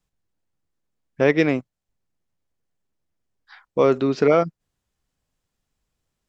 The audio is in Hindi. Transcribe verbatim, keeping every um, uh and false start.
है कि नहीं? और दूसरा,